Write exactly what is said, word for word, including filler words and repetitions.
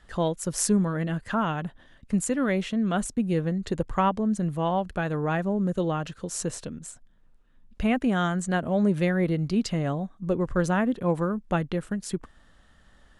cults of Sumer and Akkad, consideration must be given to the problems involved by the rival mythological systems. Pantheons not only varied in detail, but were presided over by different super